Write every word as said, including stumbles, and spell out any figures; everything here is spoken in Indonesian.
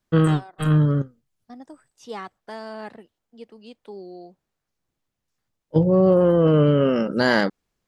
Hmm. Mana tuh Ciater gitu-gitu. Oh, nah